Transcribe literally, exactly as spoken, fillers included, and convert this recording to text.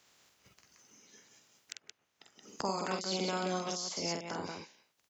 город зеленого цвета